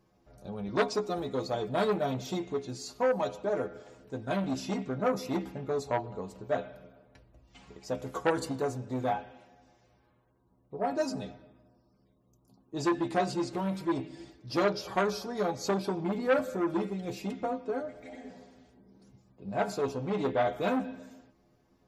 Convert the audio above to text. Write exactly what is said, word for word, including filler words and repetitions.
And when he looks at them, he goes, I have ninety-nine sheep, which is so much better than ninety sheep or no sheep, and goes home and goes to bed. Except, of course, he doesn't do that. But why doesn't he? Is it because he's going to be judged harshly on social media for leaving a sheep out there? Didn't have social media back then.